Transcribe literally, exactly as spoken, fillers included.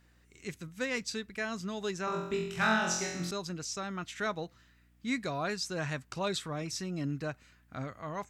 if the V eight supercars and all these other big cars get themselves into so much trouble, you guys that have close racing and uh, are, are off